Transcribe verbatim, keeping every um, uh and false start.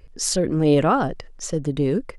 "Certainly it ought," said the Duke.